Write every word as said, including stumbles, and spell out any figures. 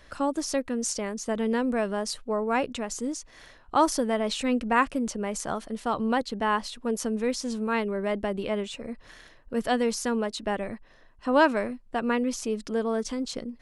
call the circumstance that a number of us wore white dresses, also that I shrank back into myself and felt much abashed when some verses of mine were read by the editor, with others so much better. However, that mine received little attention.